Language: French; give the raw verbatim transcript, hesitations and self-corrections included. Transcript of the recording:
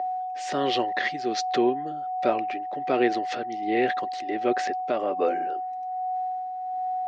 Saint Jean Chrysostome parle d'une comparaison familière quand il évoque cette parabole.